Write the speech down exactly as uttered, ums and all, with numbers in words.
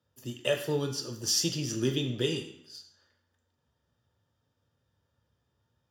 the effluence of the city's living beings.